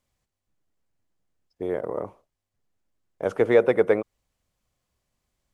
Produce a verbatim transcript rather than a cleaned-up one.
Sí, a huevo. Es que fíjate que tengo